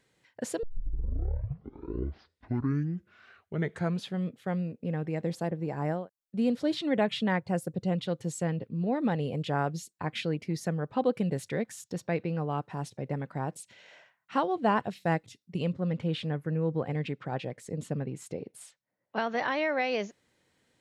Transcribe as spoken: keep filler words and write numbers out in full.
Some pudding when it comes from from, you know, the other side of the aisle. The Inflation Reduction Act has the potential to send more money and jobs actually to some Republican districts, despite being a law passed by Democrats. How will that affect the implementation of renewable energy projects in some of these states? Well, the I R A is